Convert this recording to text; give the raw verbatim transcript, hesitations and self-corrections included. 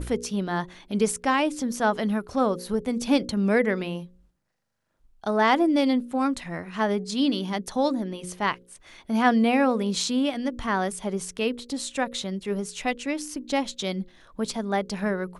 Fatima and disguised himself in her clothes with intent to murder me." Aladdin then informed her how the genie had told him these facts and how narrowly she and the palace had escaped destruction through his treacherous suggestion, which had led to her request.